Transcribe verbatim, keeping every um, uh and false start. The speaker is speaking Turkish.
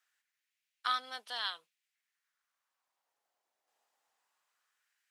Anladım.